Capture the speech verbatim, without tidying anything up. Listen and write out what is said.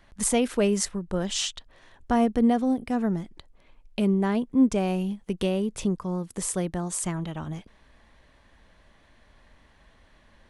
The Safeways were bushed by a benevolent government, and night and day the gay tinkle of the sleigh bells sounded on it.